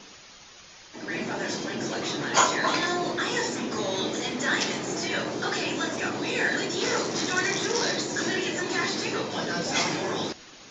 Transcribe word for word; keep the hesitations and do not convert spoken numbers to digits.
Grandfather's flame collection last year. Well, I have some gold and diamonds too. Okay, let's go. Where? With you, to Dorner Jewelers. I'm gonna get some cash too. Why not South Laurel?